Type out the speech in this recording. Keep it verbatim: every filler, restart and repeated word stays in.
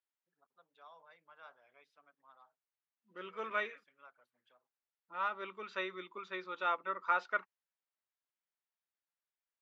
मतलब जाओ भाई, मजा आ जाएगा इस समय तुम्हारा। बिल्कुल भाई। शिमला करते हैं, चलो। हाँ बिल्कुल सही, बिल्कुल सही सोचा आपने, और खासकर